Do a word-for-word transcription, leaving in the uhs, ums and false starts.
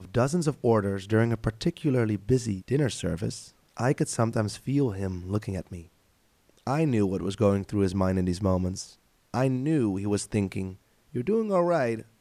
dozens of orders during a particularly busy dinner service, I could sometimes feel him looking at me. I knew what was going through his mind in these moments. I knew he was thinking, "You're doing all right,